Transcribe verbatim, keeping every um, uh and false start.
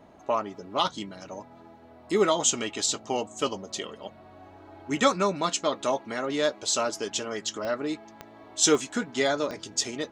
body than rocky matter, it would also make a superb filler material. We don't know much about dark matter yet, besides that it generates gravity, so if you could gather and contain it